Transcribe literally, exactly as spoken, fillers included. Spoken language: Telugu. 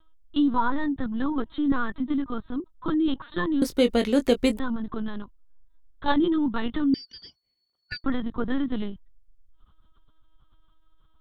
ఈ వారాంతంలో వచ్చిన అతిథుల కోసం కొన్ని ఎక్స్ట్రా న్యూస్ పేపర్లు తెప్పిద్దామనుకున్నాను, కానీ నువ్వు బయట ఇప్పుడు అది కుదరదులే.